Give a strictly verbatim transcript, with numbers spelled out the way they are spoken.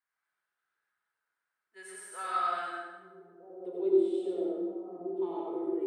This is uh, the witch uh, part of the